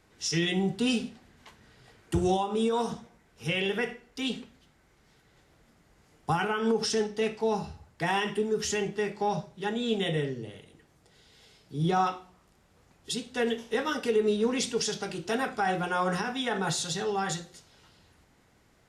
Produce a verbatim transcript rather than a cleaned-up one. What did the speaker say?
Synti, tuomio, helvetti, parannuksen teko, kääntymyksen teko ja niin edelleen. Ja sitten evankeliumin julistuksestakin tänä päivänä on häviämässä sellaiset